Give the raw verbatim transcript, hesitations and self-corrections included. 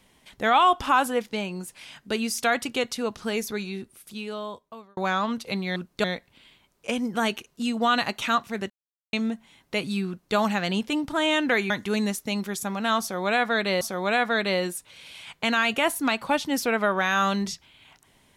They're all positive things, but you start to get to a place where you feel overwhelmed and you're and like you want to account for the time that you don't have anything planned or you aren't doing this thing for someone else or whatever it is or whatever it is. And I guess my question is sort of around